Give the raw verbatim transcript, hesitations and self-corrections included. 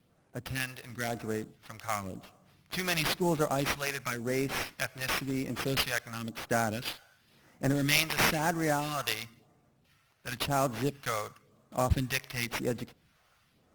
attend and graduate from college. Too many schools are isolated by race, ethnicity, and socioeconomic status, and it remains a sad reality that a child's zip code often dictates the education